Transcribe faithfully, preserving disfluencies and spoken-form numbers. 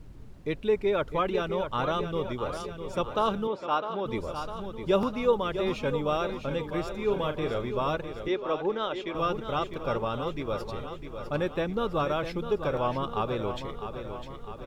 એટલે કે અઠવાડિયાનો આરામનો દિવસ, સપ્તાહનો સાતમો દિવસ. યહૂદીઓ માટે શનિવાર અને ખ્રિસ્તીઓ માટે રવિવાર એ પ્રભુના આશીર્વાદ પ્રાપ્ત કરવાનો દિવસ છે અને તેમના દ્વારા શુદ્ધ કરવામાં આવેલો છે.